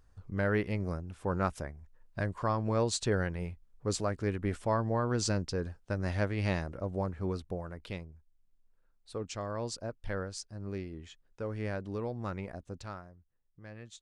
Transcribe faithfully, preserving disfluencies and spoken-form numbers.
Merry England for nothing, and Cromwell's tyranny was likely to be far more resented than the heavy hand of one who was born a king. So Charles at Paris and Liege, though he had little money at the time, managed